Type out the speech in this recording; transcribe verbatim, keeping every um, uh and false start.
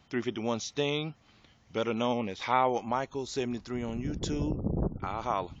three fifty-one Sting, better known as Howard Michael seventy-three on YouTube. I'll holler.